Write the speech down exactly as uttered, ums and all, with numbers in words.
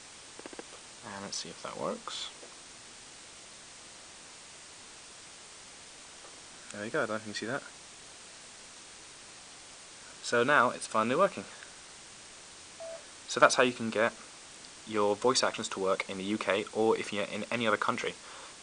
And let's see if that works. There you go, I don't know if you can see that. So now it's finally working. So that's how you can get your voice actions to work in the U K, or if you're in any other country.